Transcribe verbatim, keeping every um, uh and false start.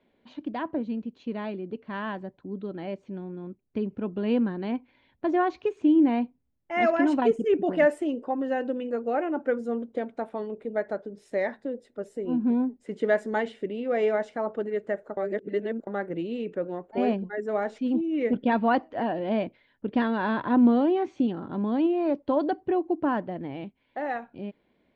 Acho que dá pra gente tirar ele de casa, tudo, né? Se não, não tem problema, né? Mas eu acho que sim, né? É, Acho eu que não acho vai que ter sim, porque problema. assim, como já é domingo agora, na previsão do tempo tá falando que vai estar tudo certo, tipo assim, Uhum. se tivesse mais frio, aí eu acho que ela poderia até ficar com uma gripe, com uma gripe, alguma coisa, É, mas eu acho sim, que porque a avó, ah, é, porque a, a a mãe, assim, ó, a mãe é toda preocupada, né? é.